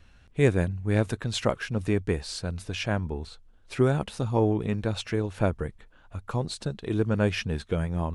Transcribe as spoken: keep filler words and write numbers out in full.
Here then we have the construction of the abyss and the shambles. Throughout the whole industrial fabric a constant elimination is going on.